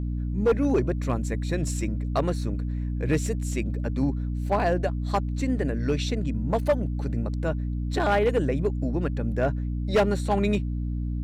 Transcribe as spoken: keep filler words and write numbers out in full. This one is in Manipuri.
ꯃꯔꯨꯑꯣꯏꯕ ꯇ꯭ꯔꯥꯟꯖꯦꯛꯁꯟꯁꯤꯡ ꯑꯃꯁꯨꯡ ꯔꯤꯁꯤꯠꯁꯤꯡ ꯑꯗꯨ ꯐꯥꯏꯜꯗ ꯍꯥꯞꯆꯤꯟꯗꯅ ꯂꯣꯏꯁꯪꯒꯤ ꯃꯐꯝ ꯈꯨꯗꯤꯡꯃꯛꯇ ꯆꯥꯏꯔꯒ ꯂꯩꯕ ꯎꯕ ꯃꯇꯝꯗ ꯌꯥꯝꯅ ꯁꯥꯎꯅꯤꯡꯉꯤ꯫